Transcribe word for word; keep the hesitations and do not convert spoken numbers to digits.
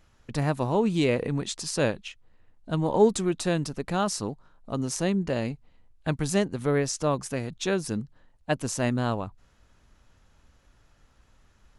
to have a whole year in which to search, and were all to return to the castle on the same day and present the various dogs they had chosen at the same hour.